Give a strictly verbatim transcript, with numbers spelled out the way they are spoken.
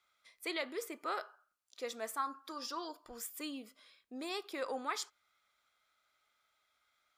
Tu sais, le but, c'est pas que je me sente toujours positive, mais qu'au moins, je